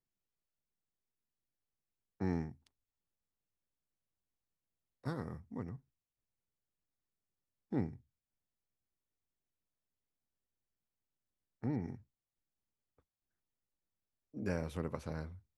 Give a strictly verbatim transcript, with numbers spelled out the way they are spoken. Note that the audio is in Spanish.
Mm. Ah, bueno. Mm, mm. Ya suele pasar.